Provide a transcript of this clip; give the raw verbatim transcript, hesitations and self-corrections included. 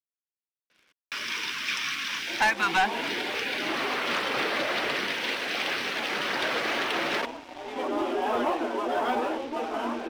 Hi, Baba.